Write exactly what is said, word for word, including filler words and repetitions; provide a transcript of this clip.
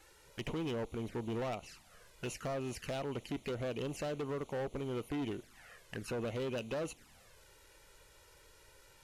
between the openings will be less. This causes cattle to keep their head inside the vertical opening of the feeder, and so the hay that does